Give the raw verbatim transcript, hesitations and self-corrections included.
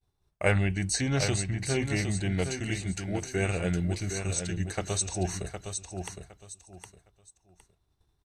Ein medizinisches Mittel gegen den natürlichen Tod wäre eine mittelfristige Katastrophe.